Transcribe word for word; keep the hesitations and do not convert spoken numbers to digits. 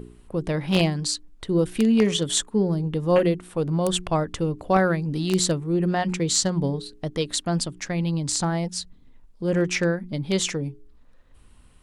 with their hands to a few years of schooling devoted for the most part to acquiring the use of rudimentary symbols at the expense of training in science, literature, and history.